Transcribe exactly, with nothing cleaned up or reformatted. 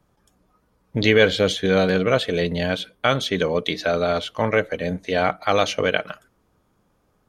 Diversas ciudades brasileñas han sido bautizadas con referencia a la soberana.